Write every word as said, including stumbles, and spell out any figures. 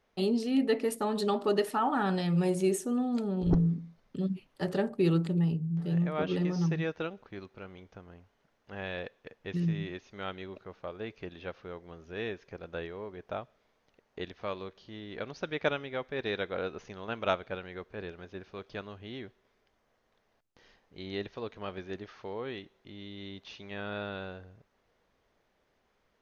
Depende da questão de não poder falar, né? Mas isso não, não é tranquilo também, não É, tem eu acho que problema isso não. seria tranquilo pra mim também. É, esse, Hum. esse meu amigo que eu falei, que ele já foi algumas vezes, que era da yoga e tal, ele falou que. Eu não sabia que era Miguel Pereira, agora, assim, não lembrava que era Miguel Pereira, mas ele falou que ia no Rio. E ele falou que uma vez ele foi e tinha.